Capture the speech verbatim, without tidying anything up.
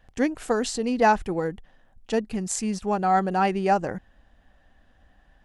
Drink first and eat afterward." Judkins seized one arm and I the other.